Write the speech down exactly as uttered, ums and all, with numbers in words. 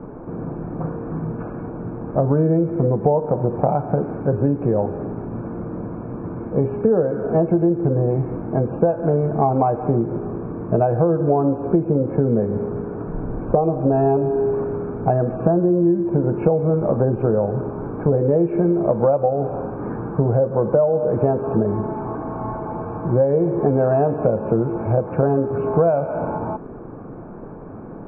A reading from the book of the prophet Ezekiel. A spirit entered into me and set me on my feet, and I heard one speaking to me, Son of man, I am sending you to the children of Israel, to a nation of rebels who have rebelled against me. They and their ancestors have transgressed